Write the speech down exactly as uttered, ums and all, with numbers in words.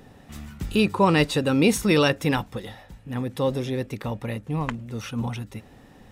I ko neće da misli, leti napolje. Nemoj to doživjeti kao pretnju, a duše možete.